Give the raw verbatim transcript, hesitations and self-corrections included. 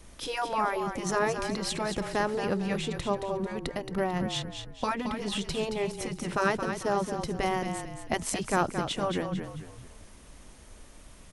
Kiyomori, desiring to destroy the family of Yoshitomo root and branch, ordered his retainers to divide themselves into bands and seek out the children.